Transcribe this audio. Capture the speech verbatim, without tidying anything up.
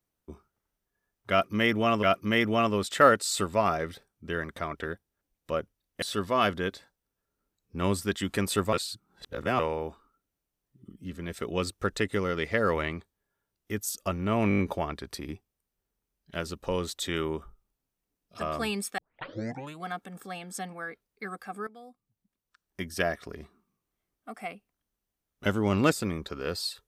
got made one of the, got made one of those charts survived their encounter, but survived it, knows that you can survive. So even if it was particularly harrowing, it's a known quantity, as opposed to the um, planes that totally went up in flames and were irrecoverable. Exactly. Okay. Everyone listening to this,